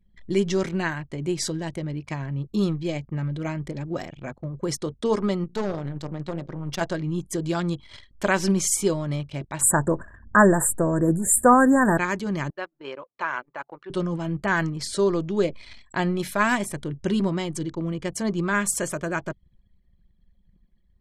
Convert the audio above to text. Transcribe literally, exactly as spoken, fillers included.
le giornate dei soldati americani in Vietnam durante la guerra, con questo tormentone, un tormentone pronunciato all'inizio di ogni trasmissione che è passato alla storia. Di storia la radio ne ha davvero tanta, ha compiuto novanta anni solo due anni fa, è stato il primo mezzo di comunicazione di massa, è stata data